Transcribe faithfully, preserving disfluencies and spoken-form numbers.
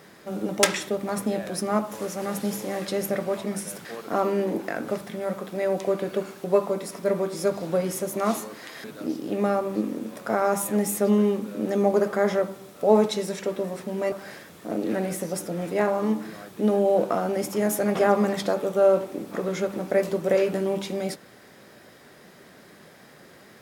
На повечето от нас не е познат. За нас наистина е чест да работим с такъв треньор като него, който е тук в клуба, който иска да работи за клуба и с нас. Има, така, аз не съм, не мога да кажа повече, защото в момента нали, се възстановявам, но а, наистина се надяваме нещата да продължат напред добре и да научим